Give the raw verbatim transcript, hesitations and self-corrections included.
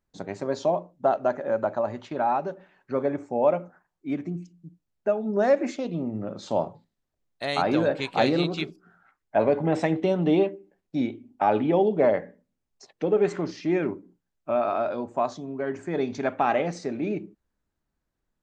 Só que aí você vai só dar, dar, dar aquela retirada, joga ele fora, e ele tem que dar um leve cheirinho só. É, então, aí, o que, que aí a gente... Ela, ela vai começar a entender que ali é o lugar. Toda vez que eu cheiro, uh, eu faço em um lugar diferente. Ele aparece ali,